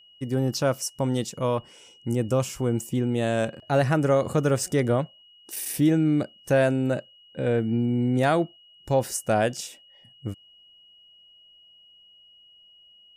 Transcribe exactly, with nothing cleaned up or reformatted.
Nie trzeba wspomnieć o niedoszłym filmie Alejandro Jodorowskiego. Film ten y, miał powstać w